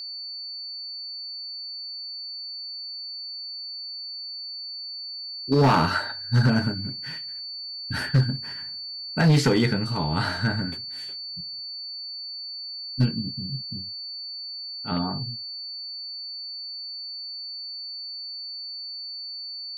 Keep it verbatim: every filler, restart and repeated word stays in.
哇，那你手艺很好啊。嗯嗯嗯嗯啊。